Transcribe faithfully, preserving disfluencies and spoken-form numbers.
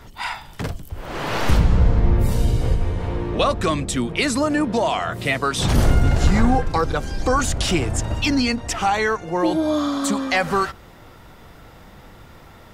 Welcome to Isla Nublar, campers. You are the first kids in the entire world Whoa. to ever